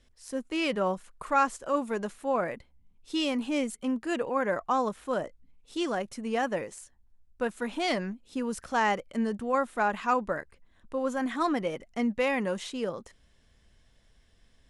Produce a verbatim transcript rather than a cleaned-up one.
So Theodulf crossed over the ford, he and his in good order all afoot, he like to the others. But for him he was clad in the dwarf-rowed hauberk, but was unhelmeted and bare no shield.